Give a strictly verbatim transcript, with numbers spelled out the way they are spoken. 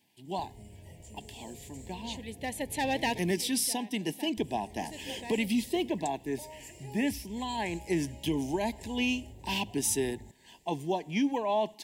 What? Apart from God. And it's just something to think about that. But if you think about this, this line is directly opposite of what you were all